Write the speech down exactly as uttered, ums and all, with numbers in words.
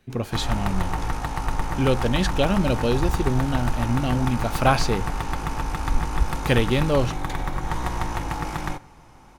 profesionalmente. ¿Lo tenéis claro? ¿Me lo podéis decir en una, en una única frase, creyéndoos